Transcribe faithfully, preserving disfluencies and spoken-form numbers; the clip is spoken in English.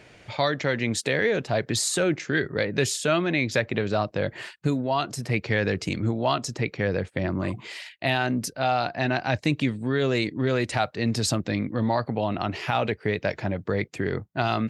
hard charging stereotype is so true, right? There's so many executives out there who want to take care of their team, who want to take care of their family. And uh, and I think you've really, really tapped into something remarkable on, on how to create that kind of breakthrough. Um,